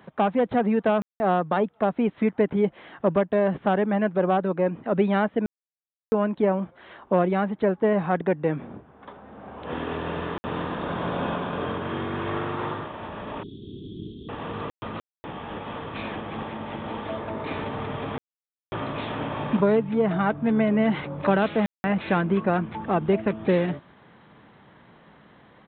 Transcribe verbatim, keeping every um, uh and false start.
काफ़ी अच्छा व्यू था, बाइक काफ़ी स्पीड पे थी, बट सारे मेहनत बर्बाद हो गए। अभी यहाँ से मैं ऑन किया हूँ और यहाँ से चलते हैं हाटगढ़ डैम। बॉयज़ ये हाथ में मैंने कड़ा पहना है चांदी का, आप देख सकते हैं।